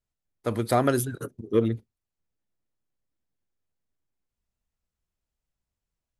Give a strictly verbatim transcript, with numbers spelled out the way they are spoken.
طب بتتعمل ازاي؟ بتقول لي.